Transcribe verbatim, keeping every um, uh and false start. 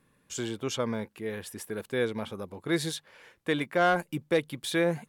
συζητούσαμε και στις τελευταίες μας ανταποκρίσεις, τελικά υπέκυψε